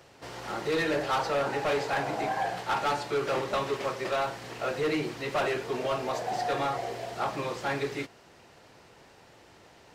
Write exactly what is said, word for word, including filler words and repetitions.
धेरैलाई थाहा छ नेपाली साहित्यिक आकाशको एउटा उताउँदो प्रतिभा धेरै नेपालीहरूको मन मस्तिष्कमा आफ्नो साङ्गीतिक